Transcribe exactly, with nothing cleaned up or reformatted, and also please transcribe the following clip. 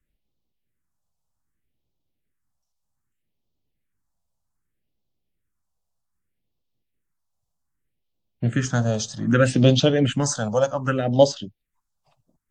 مفيش نادي هيشتري ده، بس بن شرقي مش مصري، انا بقول لك افضل لاعب مصري.